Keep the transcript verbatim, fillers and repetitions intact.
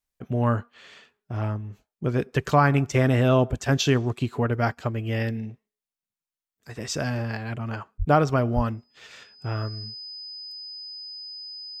more. Um, with it declining Tannehill, potentially a rookie quarterback coming in, I, I, I don't know. Not as my one. Um,